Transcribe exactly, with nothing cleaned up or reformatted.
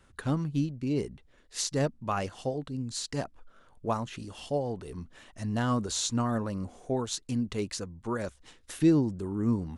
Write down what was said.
Come he did, step by halting step, while she hauled him, and now the snarling, hoarse intakes of breath filled the room,